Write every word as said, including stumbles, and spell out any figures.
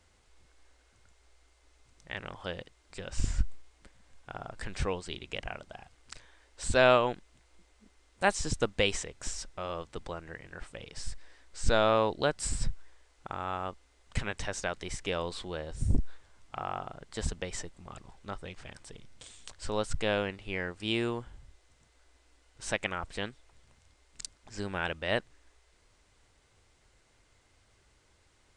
And I'll hit just uh, Control Z to get out of that. So that's just the basics of the Blender interface. So let's uh, kind of test out these skills with uh, just a basic model, nothing fancy. So let's go in here, View, second option, zoom out a bit.